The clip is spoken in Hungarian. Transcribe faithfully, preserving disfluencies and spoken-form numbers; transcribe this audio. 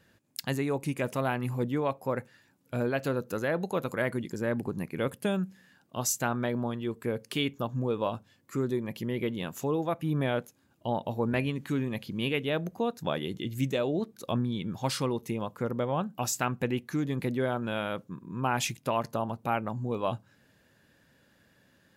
ezért jó ki kell találni, hogy jó, akkor letöltötte az e-bookot, akkor elküldjük az e-bookot neki rögtön, aztán meg mondjuk két nap múlva küldünk neki még egy ilyen follow-up e-mailt, ahol megint küldünk neki még egy e-bookot, vagy egy, egy videót, ami hasonló témakörben van, aztán pedig küldünk egy olyan másik tartalmat pár nap múlva,